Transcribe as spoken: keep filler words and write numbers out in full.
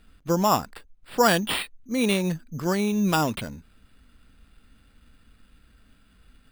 Vermont, French, meaning Green Mountain.